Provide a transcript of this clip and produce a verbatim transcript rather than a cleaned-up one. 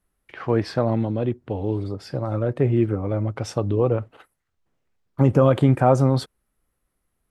que foi, sei lá, uma mariposa, sei lá, ela é terrível, ela é uma caçadora. Então aqui em casa não